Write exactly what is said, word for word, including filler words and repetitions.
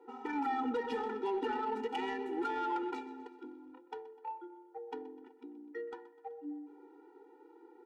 Around the jungle, round and round.